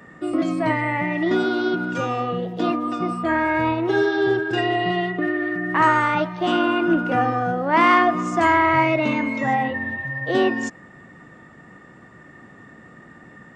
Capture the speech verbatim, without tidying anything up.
It's a sunny day, it's a sunny day. I can go outside and play. It's